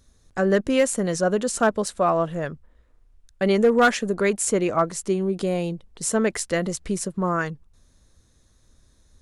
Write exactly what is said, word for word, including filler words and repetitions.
Alypius and his other disciples followed him, and in the rush of the great city Augustine regained, to some extent, his peace of mind.